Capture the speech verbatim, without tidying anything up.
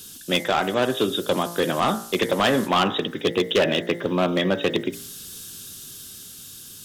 මේක අනිවාර්ය සුදුසුකමක් වෙනවා. ඒක තමයි මාන් සර්ටිෆිකේට් එක කියන්නේ. ඒකම මෙම සර්ටිෆිකේට්